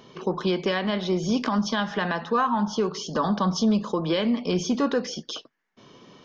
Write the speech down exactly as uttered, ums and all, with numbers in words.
Propriétés analgésiques, anti-inflammatoires, antioxydantes, antimicrobiennes et cytotoxiques.